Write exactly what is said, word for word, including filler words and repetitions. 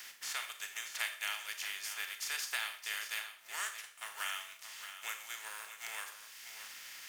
some of the new technologies that exist out there that weren't around when we were more